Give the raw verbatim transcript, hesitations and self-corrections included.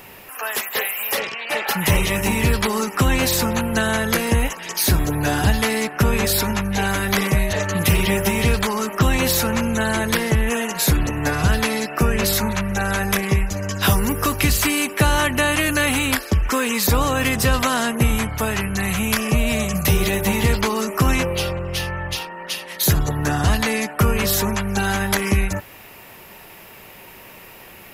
धीरे धीरे बोल कोई सुनना ले, सुनना ले कोई सुनना ले, धीरे धीरे बोल कोई सुनना ले, सुनना ले कोई सुनना ले। हमको किसी का डर नहीं, कोई जोर जवानी पर नहीं, धीरे धीरे बोल कोई सुनना ले, कोई सुनना ले।